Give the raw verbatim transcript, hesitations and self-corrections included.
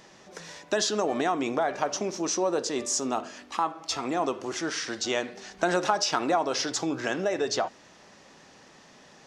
但是呢，我们要明白，他重复说的这一次呢，他强调的不是时间，但是他强调的是从人类的角度。